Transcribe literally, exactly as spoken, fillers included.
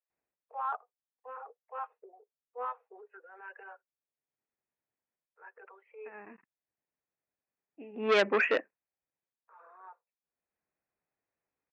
刮刮刮胡刮胡子的那个那个东西？嗯，也不是。哦，